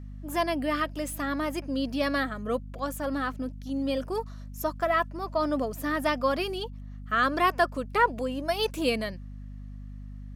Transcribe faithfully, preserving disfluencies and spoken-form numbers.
एकजना ग्राहकले सामाजिक मिडियामा हाम्रो पसलमा आफ्नो किनमेलको सकारात्मक अनुभव साझा गरे नि हाम्रा त खुट्टा भुइँमै थिएनन्।